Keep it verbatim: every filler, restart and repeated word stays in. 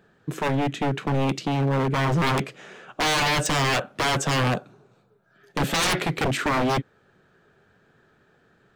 for YouTube twenty eighteen where the guy's like, oh, that's hot, that's hot. If I could control you,